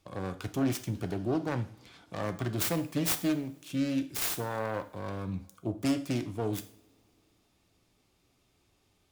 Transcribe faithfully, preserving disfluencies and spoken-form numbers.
katoliškim pedagogom, predvsem tistim, ki so vpeti v